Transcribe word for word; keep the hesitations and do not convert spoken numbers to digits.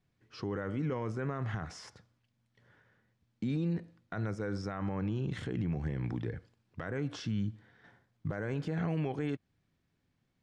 شوروی لازمم هست. این از نظر زمانی خیلی مهم بوده. برای چی؟ برای اینکه همون موقع